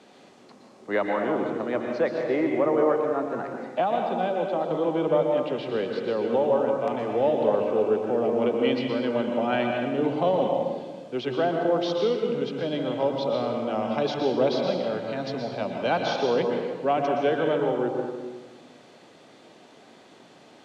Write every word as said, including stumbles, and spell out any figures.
We got more news coming up at six. Steve, what are we working on tonight? Alan, tonight we'll talk a little bit about interest rates. They're lower, and Bonnie Waldorf will report on what it means for anyone buying a new home. There's a Grand Forks student who's pinning her hopes on uh, high school wrestling. Eric Hansen will have that story. Roger Degerman will report.